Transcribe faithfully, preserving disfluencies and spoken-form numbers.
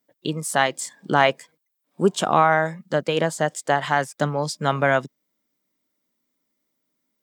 insights like which are the data sets that has the most number of